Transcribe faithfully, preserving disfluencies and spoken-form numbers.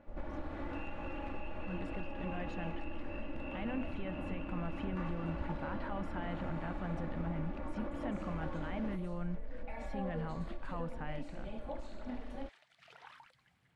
Und es gibt in Deutschland einundvierzig Komma vier Millionen Privathaushalte und davon sind immerhin siebzehn Komma drei Millionen Single-Haushalte.